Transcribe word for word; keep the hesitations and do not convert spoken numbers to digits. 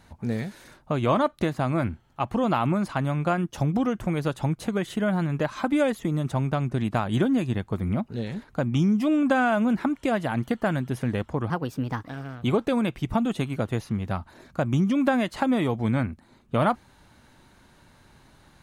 네. 어, 연합 대상은 앞으로 남은 사 년간 정부를 통해서 정책을 실현하는데 합의할 수 있는 정당들이다. 이런 얘기를 했거든요. 네. 그러니까 민중당은 함께하지 않겠다는 뜻을 내포를 하고 있습니다. 아. 이것 때문에 비판도 제기가 됐습니다. 그러니까 민중당의 참여 여부는 연합